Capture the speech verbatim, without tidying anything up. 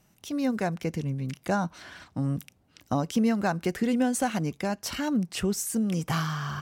김희영과 함께 들으니까 음, 어, 김희영과 함께 들으면서 하니까 참 좋습니다.